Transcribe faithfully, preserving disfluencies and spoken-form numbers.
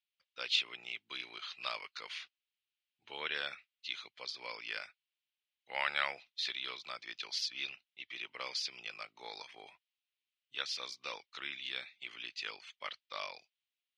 оттачивании боевых навыков. «Боря», — тихо позвал я. «Понял», — серьезно ответил свин и перебрался мне на голову. Я создал крылья и влетел в портал.